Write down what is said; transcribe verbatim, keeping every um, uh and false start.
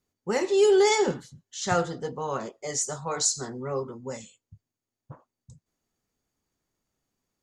"Where do you live?" shouted the boy as the horseman rode away.